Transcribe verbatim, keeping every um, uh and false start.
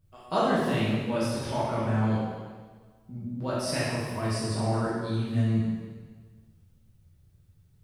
Other thing was to talk about what sacrifices are even